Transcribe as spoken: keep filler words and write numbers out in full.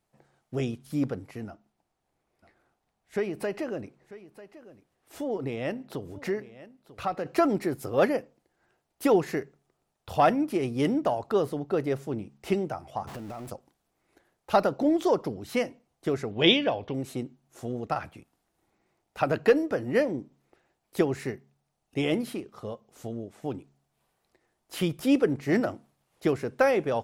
为基本职能。所以在这个里，所以在这个里，妇联组织它的政治责任就是团结引导各族各界妇女听党话跟党走，它的工作主线就是围绕中心服务大局，它的根本任务就是联系和服务妇女，其基本职能就是代表